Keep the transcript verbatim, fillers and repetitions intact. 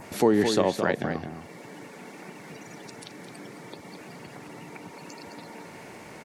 for yourself, for yourself right, right now. now.